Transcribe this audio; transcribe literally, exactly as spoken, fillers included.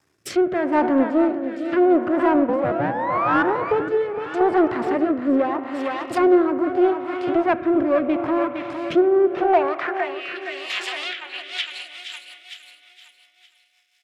सिन्था जादों दि आं गोजान बिजाबा ओरैबायदि मोजां थासारियाव गैया जानो हागौ दि बिजाब फानग्राया बेखौ फिन फाननो थाखाय